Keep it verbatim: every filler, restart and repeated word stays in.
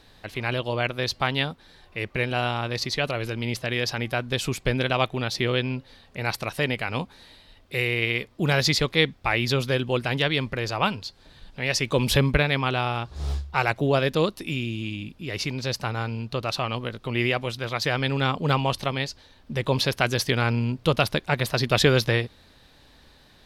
Al final el govern d'Espanya eh, pren la decisió a través del Ministeri de Sanitat de suspendre la vacunació en, en AstraZeneca, no? Eh, una decisió que països del voltant ja havien pres abans. No? I així, com sempre, anem a la, a la cua de tot i, i així ens està anant tot això, no? Per, com li dia, pues, desgraciadament, una, una mostra més de com s'està gestionant tota aquesta situació des de,